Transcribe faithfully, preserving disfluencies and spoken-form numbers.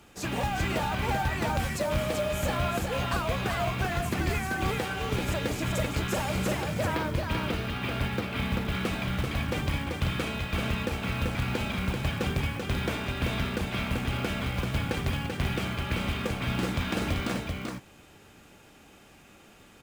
So hurry up, hurry up, don't do something. I'll do my best for you. So you should take your time, take your time.